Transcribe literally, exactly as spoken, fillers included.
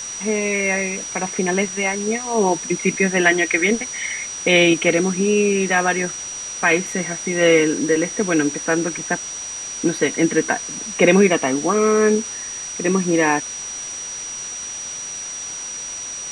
eh, para finales de año o principios del año que viene, eh, y queremos ir a varios países así del, del este, bueno, empezando quizás, no sé, entre ta queremos ir a Taiwán, queremos ir a